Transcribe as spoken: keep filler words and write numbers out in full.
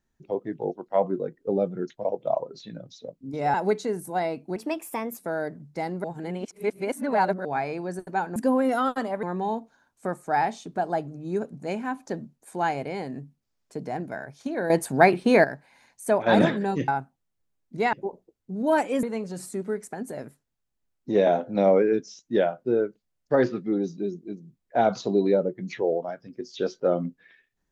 poke bowl for probably like eleven or twelve dollars, you know. So yeah, which is like which makes sense for Denver. Out of Hawaii was about what's going on every normal for fresh, but like you they have to fly it in to Denver. Here it's right here. So I don't know. Uh, yeah. What is everything's just super expensive. Yeah, no, it's yeah, the price of food is is, is absolutely out of control. And I think it's just um